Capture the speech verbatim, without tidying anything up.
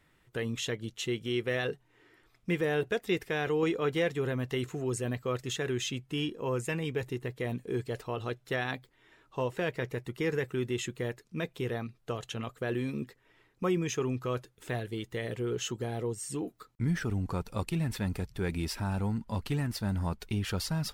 segítségével. Mivel Petrét Károly a Gyergyóremetei Fúvózenekart is erősíti, a zenei betéteken őket hallhatják. Ha felkeltettük érdeklődésüket, megkérem, tartsanak velünk. Mai műsorunkat felvételről sugározzuk. Műsorunkat a kilencvenkettő egész három, a kilencvenhat és a száz